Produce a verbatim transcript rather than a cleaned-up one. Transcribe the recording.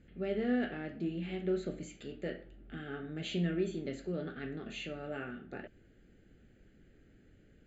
Whether uh, they have those sophisticated uh, machineries in the school or not, I'm not sure lah. But